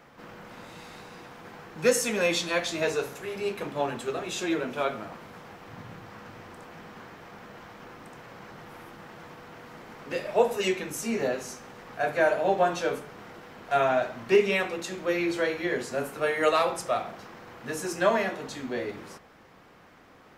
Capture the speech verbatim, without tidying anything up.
This simulation actually has a three D component to it. Let me show you what I'm talking about. Hopefully you can see this. I've got a whole bunch of uh, big amplitude waves right here, so that's the, your loud spot. This is no amplitude waves.